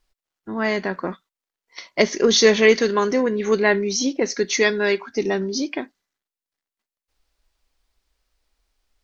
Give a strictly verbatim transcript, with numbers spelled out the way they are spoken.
Ouais, d'accord. Est-ce que j'allais te demander au niveau de la musique, est-ce que tu aimes écouter de la musique?